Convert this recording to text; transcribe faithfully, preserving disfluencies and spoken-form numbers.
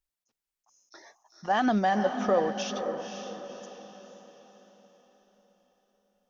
Then a man approached.